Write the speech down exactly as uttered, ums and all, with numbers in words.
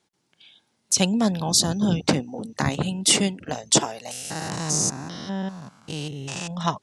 請問我想去屯門大興村良才里中學